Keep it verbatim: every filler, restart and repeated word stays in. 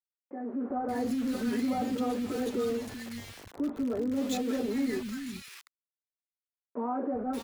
cancer ID जो बीमारी launch करे थे कुछ महीने के अंदर ही पाँच अगस्त